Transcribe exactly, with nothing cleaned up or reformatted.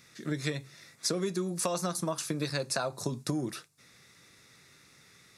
wirklich, so wie du Fasnacht machst, finde ich, hat es auch Kultur.